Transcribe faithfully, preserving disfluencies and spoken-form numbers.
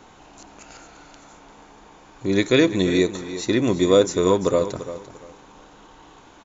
великолепный век селим убивает своего брата